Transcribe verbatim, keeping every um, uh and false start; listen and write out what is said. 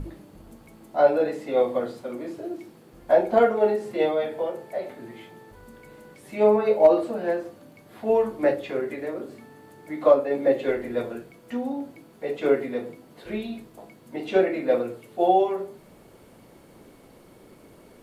Another is C M Y for services, and third one is C M Y for acquisition. C M Y also has four maturity levels. We call them maturity level two, maturity level three, maturity level four,